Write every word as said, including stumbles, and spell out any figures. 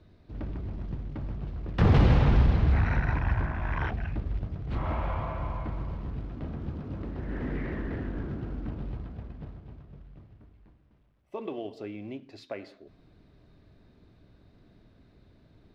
Thunderwolves are unique to Space Wolf.